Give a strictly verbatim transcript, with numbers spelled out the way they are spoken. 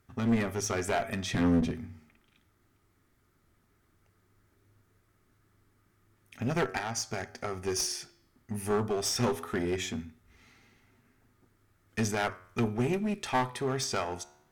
Let me emphasize that, and challenging. Another aspect of this verbal self-creation is that the way we talk to ourselves